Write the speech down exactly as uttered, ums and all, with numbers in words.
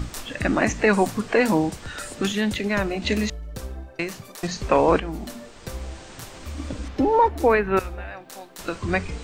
É mais terror por terror. Os de antigamente eles tinham uma história, uma coisa, né? Um ponto, como é que